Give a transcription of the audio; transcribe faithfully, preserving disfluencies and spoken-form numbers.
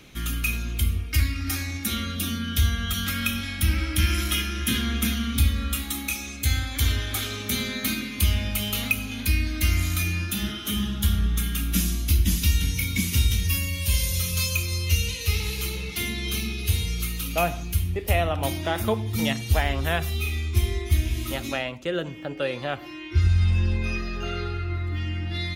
Rồi, tiếp theo là một ca khúc nhạc vàng ha. Nhạc vàng Chế Linh, Thanh Tuyền ha.